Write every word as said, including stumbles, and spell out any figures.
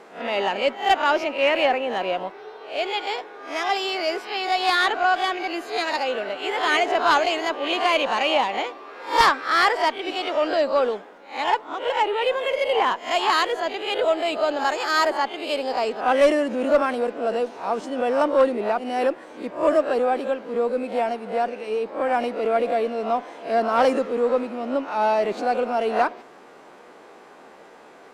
മേളാണ്. എത്ര പ്രാവശ്യം കയറി ഇറങ്ങിയെന്നറിയാമോ? എന്നിട്ട് ഞങ്ങൾ ഈ രജിസ്റ്റർ ചെയ്ത ഈ ആറ് പ്രോഗ്രാമിന്റെ ലിസ്റ്റ് ഞങ്ങളുടെ കയ്യിലുണ്ട്. ഇത് കാണിച്ചപ്പോൾ അവിടെ ഇരുന്ന പുള്ളിക്കാരി പറയാണ്, ആറ് സർട്ടിഫിക്കറ്റ് കൊണ്ടുപോയിക്കോളൂ. ഞങ്ങളുടെ മക്കള് പരിപാടി പങ്കെടുത്തിട്ടില്ല, ഈ ആറ് സർട്ടിഫിക്കറ്റ് കൊണ്ടുപോയിക്കോ എന്ന് പറഞ്ഞ് ആറ് സർട്ടിഫിക്കറ്റ് ഇങ്ങ് കൈ. വളരെ ഒരു ദുരിതമാണ് ഇവർക്കുള്ളത്. ആവശ്യത്തിന് വെള്ളം പോലും ഇല്ല. എന്നാലും ഇപ്പോഴും പരിപാടികൾ പുരോഗമിക്കുകയാണ്. വിദ്യാർത്ഥി എപ്പോഴാണ് ഈ പരിപാടി കഴിയുന്നതെന്നോ നാളെ ഇത് പുരോഗമിക്കുമെന്നും രക്ഷിതാക്കൾക്കും അറിയില്ല.